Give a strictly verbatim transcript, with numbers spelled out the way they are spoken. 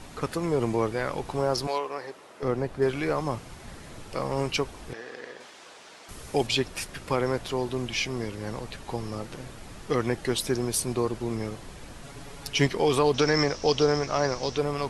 Katılmıyorum bu arada. Yani okuma yazma oranı hep örnek veriliyor ama ben onun çok e, objektif bir parametre olduğunu düşünmüyorum yani o tip konularda. Örnek gösterilmesini doğru bulmuyorum. Çünkü o, o dönemin o dönemin aynen o dönemin